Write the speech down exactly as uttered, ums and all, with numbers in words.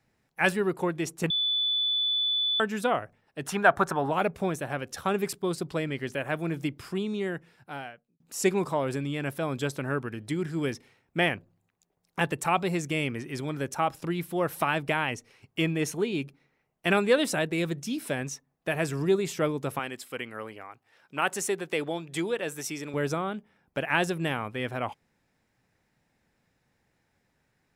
As we record this today, the Chargers are a team that puts up a lot of points, that have a ton of explosive playmakers, that have one of the premier uh, signal callers in the N F L in Justin Herbert, a dude who is, man, at the top of his game, is, is one of the top three, four, five guys in this league. And on the other side, they have a defense that has really struggled to find its footing early on. Not to say that they won't do it as the season wears on, but as of now, they have had a